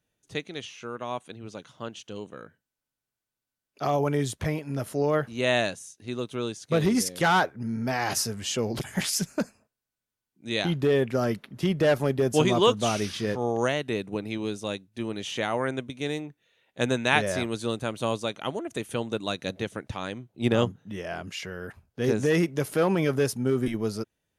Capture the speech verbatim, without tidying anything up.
taking his shirt off and he was like hunched over. Oh, when he was painting the floor? Yes. He looked really skinny. But he's there. got massive shoulders. Yeah. He did, like, he definitely did well, some upper body shit. Well, he looked shredded when he was, like, doing his shower in the beginning. And then that yeah. scene was the only time. So I was like, I wonder if they filmed it, like, a different time, you know? Um, yeah, I'm sure. They, they The filming of this movie was